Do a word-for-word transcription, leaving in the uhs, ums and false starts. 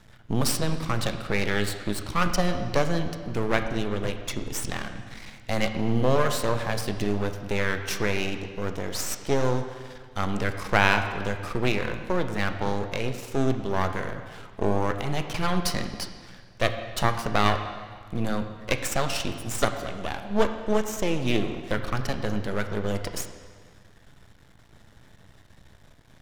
Muslim content creators whose content doesn't directly relate to Islam, and it more so has to do with their trade or their skill, um, their craft or their career. For example, a food blogger or an accountant that talks about, you know, Excel sheets and stuff like that. What, what say you? Their content doesn't directly relate to Islam.